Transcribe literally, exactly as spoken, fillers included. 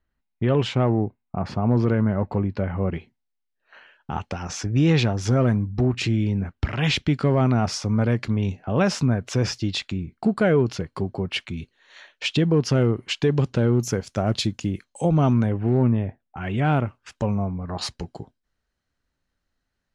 Jelšavu a samozrejme okolité hory. A tá svieža zeleň bučín, prešpikovaná smrekmi, lesné cestičky, kukajúce kukočky, štebotajúce vtáčiky, omamné vône a jar v plnom rozpuku.